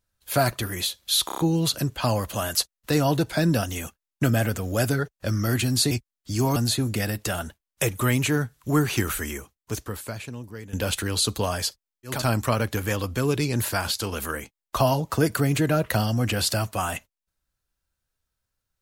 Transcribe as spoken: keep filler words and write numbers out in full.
Factories, schools, and power plants, they all depend on you. No matter the weather, emergency, you're the ones who get it done. At Grainger, we're here for you with professional-grade industrial supplies, real-time product availability, and fast delivery. Call, click Grainger dot com, or just stop by.